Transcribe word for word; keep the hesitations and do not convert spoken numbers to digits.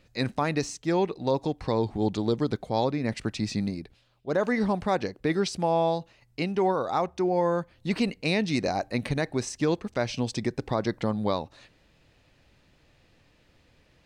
and find a skilled local pro who will deliver the quality and expertise you need. Whatever your home project, big or small, indoor or outdoor, you can Angie that and connect with skilled professionals to get the project done well.